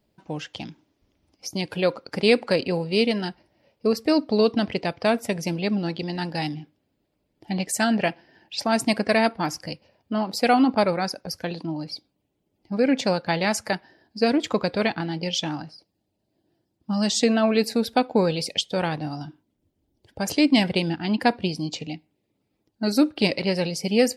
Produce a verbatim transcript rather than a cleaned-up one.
опушке. Снег лег крепко и уверенно и успел плотно притоптаться к земле многими ногами. Александра шла с некоторой опаской, но все равно пару раз поскользнулась. Выручила коляска, за ручку которой она держалась. Малыши на улице успокоились, что радовало. В последнее время они капризничали. Зубки резались резво,